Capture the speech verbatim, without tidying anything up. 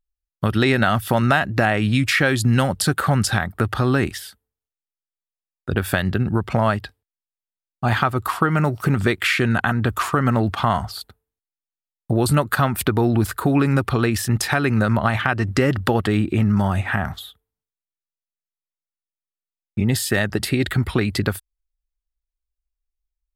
Oddly enough, on that day you chose not to contact the police." The defendant replied, "I have a criminal conviction and a criminal past. I was not comfortable with calling the police and telling them I had a dead body in my house." Younis said that he had completed a